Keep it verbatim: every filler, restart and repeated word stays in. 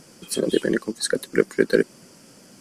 dei beni confiscati ai proprietari